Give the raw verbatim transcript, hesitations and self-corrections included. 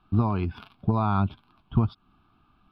ddoedd, gwlad, tywys.